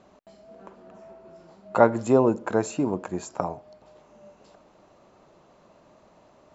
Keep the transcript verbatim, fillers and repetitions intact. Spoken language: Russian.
как делать красиво кристалл